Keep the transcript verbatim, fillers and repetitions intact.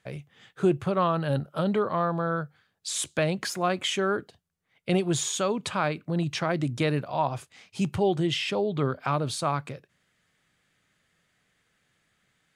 who had put on an Under Armour Spanx-like shirt, and it was so tight when he tried to get it off, he pulled his shoulder out of socket.